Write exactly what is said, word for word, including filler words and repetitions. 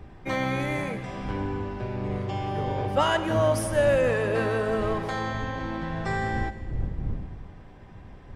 You'll find yourself